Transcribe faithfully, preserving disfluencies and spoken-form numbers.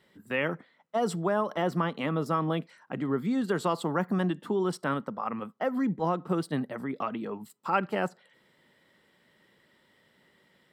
there, as well as my Amazon link. I do reviews. There's also a recommended tool list down at the bottom of every blog post and every audio podcast.